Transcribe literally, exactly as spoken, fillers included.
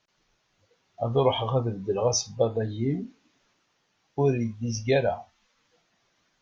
Ad ruḥeɣ ad beddleɣ asebbaḍ-agi ur idiẓeg ara.